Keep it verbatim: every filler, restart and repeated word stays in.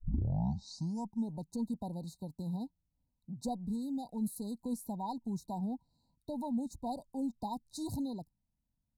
یہ اپنے بچوں کی پرورش کرتے ہیں. جب بھی میں ان سے کوئی سوال پوچھتا ہوں تو وہ مجھ پر الٹا چیخنے لگتے